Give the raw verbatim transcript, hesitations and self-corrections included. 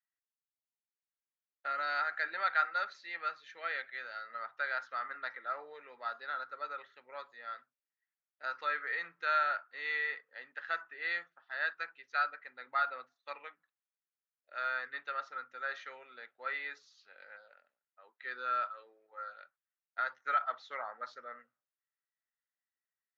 أنا هاكلمك عن نفسي بس شوية كده، يعني أنا محتاج أسمع منك الأول وبعدين هنتبادل الخبرات يعني. آآ طيب أنت إيه أنت خدت إيه في حياتك يساعدك إنك بعد ما تتخرّج آآ إن أنت مثلًا تلاقي شغل كويس آآ أو كده أو آآ تترقّى بسرعة مثلًا؟